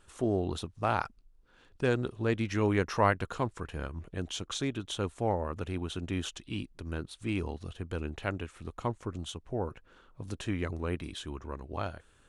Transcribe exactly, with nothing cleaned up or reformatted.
full as of that. Then Lady Julia tried to comfort him, and succeeded so far that he was induced to eat the minced veal that had been intended for the comfort and support of the two young ladies who had run away.